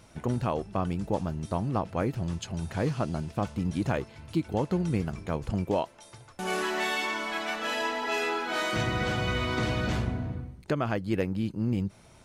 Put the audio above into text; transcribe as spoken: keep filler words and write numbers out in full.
公投罷免國民黨立委同重啟核能發電議題，結果都未能夠通過。今日係二零二五年